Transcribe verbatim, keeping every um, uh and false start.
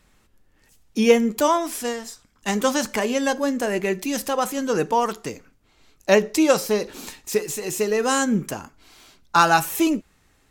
Y entonces, entonces caí en la cuenta de que el tío estaba haciendo deporte. El tío se, se, se, se levanta a las cinco